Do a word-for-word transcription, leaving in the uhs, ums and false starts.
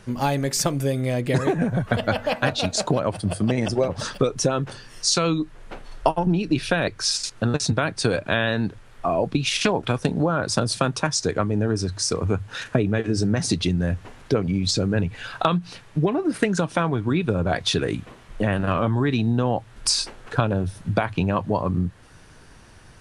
I mix something, uh, Gary. Actually, it's quite often for me as well. But um, so I'll mute the effects and listen back to it, and I'll be shocked. I think, wow, it sounds fantastic. I mean, there is a sort of a, hey, maybe there's a message in there. Don't use so many. Um, one of the things I found with reverb, actually, and I'm really not kind of backing up what I'm